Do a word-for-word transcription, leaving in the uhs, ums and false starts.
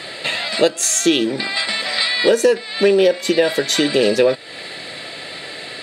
Let's see. What does that bring me up to now for two games? I want